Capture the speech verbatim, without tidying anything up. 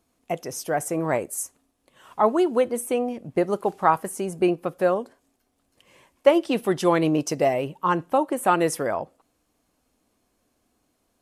at distressing rates. Are we witnessing biblical prophecies being fulfilled? Thank you for joining me today on Focus on Israel.